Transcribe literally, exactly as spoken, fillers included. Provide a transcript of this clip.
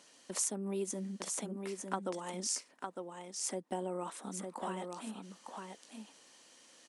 Of some reason to some reason otherwise, otherwise, said Bellerophon quietly, quietly.